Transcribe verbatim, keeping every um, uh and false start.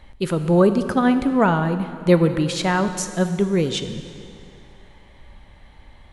If a boy declined to ride, there would be shouts of derision.